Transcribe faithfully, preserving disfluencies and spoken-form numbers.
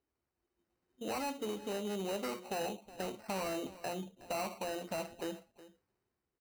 One of these was in what are called Saint Helens and South Lancaster.